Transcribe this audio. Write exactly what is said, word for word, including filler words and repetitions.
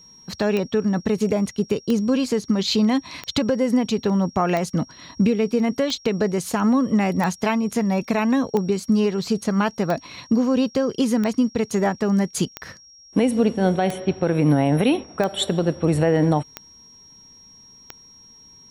Вторият тур на президентските избори с машина ще бъде значително по-лесно. Бюлетината ще бъде само на една страница на екрана, обясни Росица Матева, говорител и заместник-председател на ЦИК. На изборите на двадесет и първи ноември, когато ще бъде произведен нов